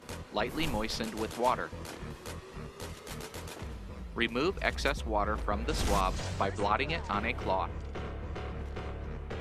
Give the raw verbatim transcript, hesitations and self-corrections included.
lightly moistened with water. Remove excess water from the swab by blotting it on a cloth.